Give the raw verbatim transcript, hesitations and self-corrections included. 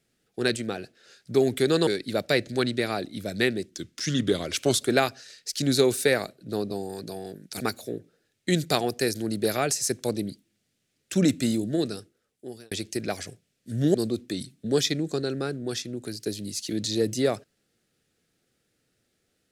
On a du mal. Donc, non, non, il ne va pas être moins libéral, il va même être plus libéral. Je pense que là, ce qui nous a offert dans, dans, dans, dans Macron une parenthèse non libérale, c'est cette pandémie. Tous les pays au monde hein, ont réinjecté de l'argent. Moins dans d'autres pays. Moins chez nous qu'en Allemagne, moins chez nous qu'aux États-Unis. Ce qui veut déjà dire